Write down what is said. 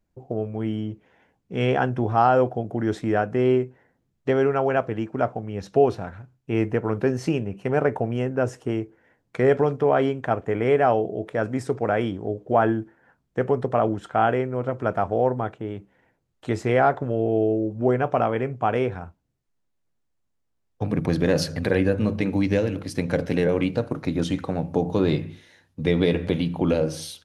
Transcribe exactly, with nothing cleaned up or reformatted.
como muy eh, antojado, con curiosidad de, de ver una buena película con mi esposa, eh, de pronto en cine. ¿Qué me recomiendas? ¿Qué, qué de pronto hay en cartelera o, o qué has visto por ahí? ¿O cuál de pronto para buscar en otra plataforma que, que sea como buena para ver en pareja? Hombre, pues verás, en realidad no tengo idea de lo que está en cartelera ahorita porque yo soy como poco de, de ver películas